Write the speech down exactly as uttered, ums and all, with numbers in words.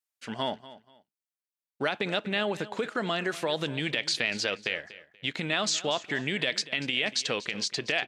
from home. Wrapping up now with a quick reminder for all the Nudex fans out there. You can now swap your Nudex N D X tokens to D E